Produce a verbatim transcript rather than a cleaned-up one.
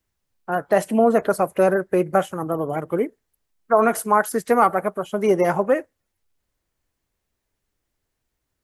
টেস্টমোজ একটা সফটওয়্যারের paid version আমরা ব্যবহার করি। অনেক স্মার্ট সিস্টেমে আপনাকে প্রশ্ন দিয়ে দেওয়া হবে,